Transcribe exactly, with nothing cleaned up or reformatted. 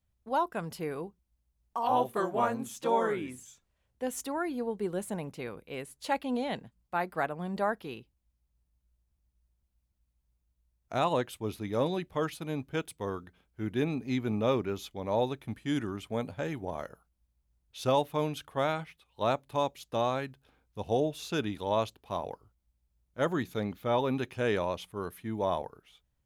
Welcome to All for One Stories. The story you will be listening to is Checking In by Gretelyn Darkey. Alex was the only person in Pittsburgh who didn't even notice when all the computers went haywire. Cell phones crashed, laptops died, the whole city lost power. Everything fell into chaos for a few hours.